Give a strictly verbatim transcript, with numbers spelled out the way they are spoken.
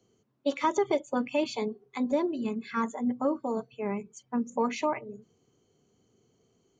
Because of its location, Endymion has an oval appearance from foreshortening.